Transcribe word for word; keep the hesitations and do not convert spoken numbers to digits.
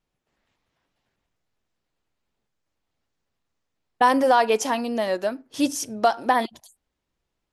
Ben de daha geçen gün denedim. Hiç ba- benlik.